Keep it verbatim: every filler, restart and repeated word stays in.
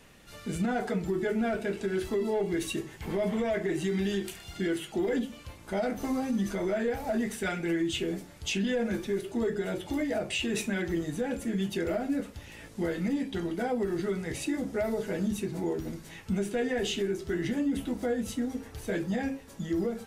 Знаком губернатора Тверской области во благо земли Тверской Карпова Николая Александровича, члена Тверской городской общественной организации ветеранов войны, труда, вооруженных сил, правоохранительных органов. В настоящее распоряжение вступает в силу со дня его